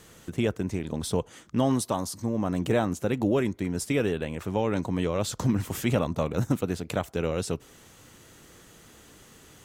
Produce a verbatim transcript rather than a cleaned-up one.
en tillgång, så någonstans når man en gräns där det går inte att investera i det längre, för vad den kommer göra så kommer du få fel antagligen för att det är så kraftig rörelse.